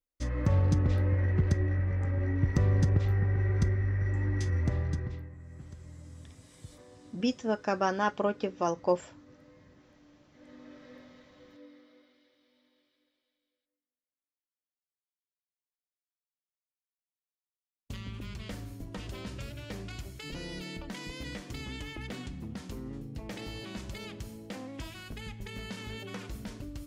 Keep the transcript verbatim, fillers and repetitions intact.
Битва кабана против волков.